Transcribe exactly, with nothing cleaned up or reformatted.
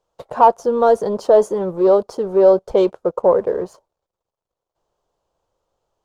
Katsuma's interest in reel-to-reel tape recorders.